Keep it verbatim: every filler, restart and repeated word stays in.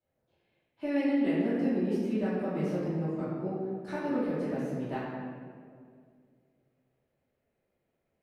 해외는 렘넌트 미니스트리 닷컴에서 등록받고 카드로 결제받습니다.